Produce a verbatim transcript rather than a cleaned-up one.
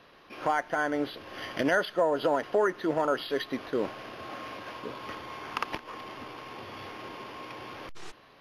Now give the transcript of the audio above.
clock timings, and their score was only forty-two sixty-two.